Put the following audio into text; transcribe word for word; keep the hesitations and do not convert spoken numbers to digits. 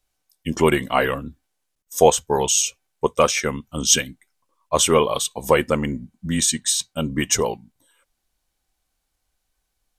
including iron, phosphorus, potassium, and zinc, as well as vitamin B six and B twelve.